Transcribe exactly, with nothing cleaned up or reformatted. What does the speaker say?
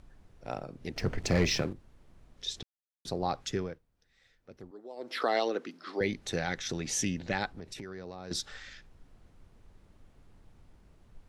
uh, interpretation. Just there's a lot to it. But the Rouen trial, and it'd be great to actually see that materialize.